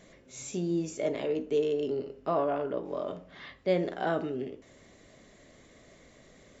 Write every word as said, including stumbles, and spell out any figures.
seas and everything all around the world then um